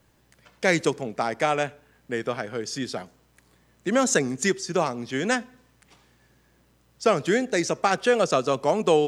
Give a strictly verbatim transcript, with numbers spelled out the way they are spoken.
繼續同大家咧嚟到係去思想點樣承接《使徒行傳》呢？《使徒行傳》第十八章嘅時候就講到